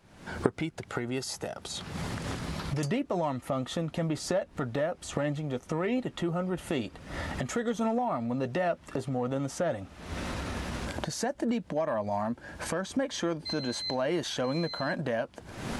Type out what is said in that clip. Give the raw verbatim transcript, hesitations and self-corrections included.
Repeat the previous steps. The deep alarm function can be set for depths ranging to three to two hundred feet and triggers an alarm when the depth is more than the setting. To set the deep water alarm, first make sure that the display is showing the current depth,